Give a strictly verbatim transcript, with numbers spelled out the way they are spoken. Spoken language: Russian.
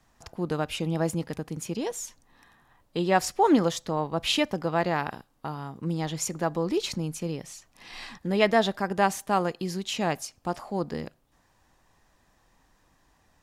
откуда вообще у меня возник этот интерес. И я вспомнила, что, вообще-то говоря, у меня же всегда был личный интерес. Но я даже когда стала изучать подходы